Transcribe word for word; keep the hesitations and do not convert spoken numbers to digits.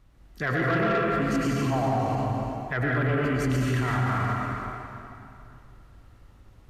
Everybody, please keep calm. Everybody, please keep calm.